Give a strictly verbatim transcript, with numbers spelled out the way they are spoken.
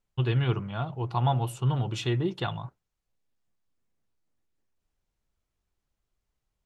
O demiyorum ya. O tamam, o sunum, o bir şey değil ki ama.